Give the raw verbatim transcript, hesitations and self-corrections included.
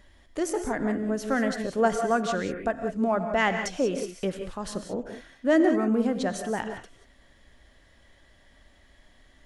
This apartment was furnished with less luxury, but with more bad taste, if possible, than the room we had just left.